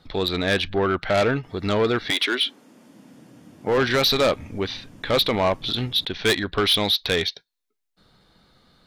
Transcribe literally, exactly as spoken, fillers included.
pulls an edge border pattern with no other features, or dress it up with custom options to fit your personal taste.